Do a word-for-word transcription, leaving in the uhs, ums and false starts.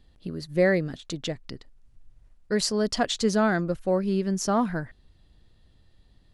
He was very much dejected. Ursula touched his arm before he even saw her.